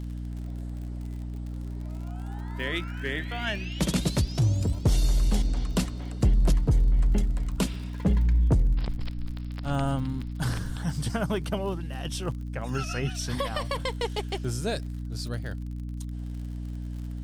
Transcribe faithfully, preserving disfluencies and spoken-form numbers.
Very, very fun. Um, I'm trying to like come up with a natural conversation now. This is it. This is right here.